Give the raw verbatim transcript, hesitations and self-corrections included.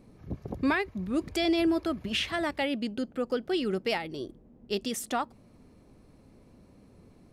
Mark ব্রুকডেনের মতো বিশাল আকারের বিদ্যুৎ প্রকল্প ইউরোপে আর নেই। এটি স্টক